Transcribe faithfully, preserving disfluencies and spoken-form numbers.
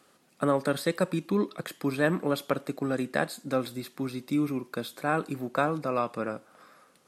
En el tercer capítol exposem les particularitats dels dispositius orquestral i vocal de l'òpera.